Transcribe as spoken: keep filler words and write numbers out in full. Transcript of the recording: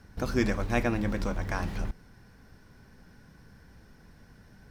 ก็คือเดี๋ยวคนไข้กำลังจะไปตรวจอาการครับ